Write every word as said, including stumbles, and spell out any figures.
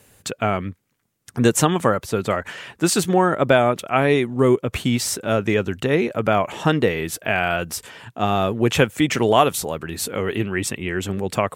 um, that some of our episodes are. This is more about, I wrote a piece uh, the other day about Hyundai's ads, uh, which have featured a lot of celebrities in recent years, and we'll talk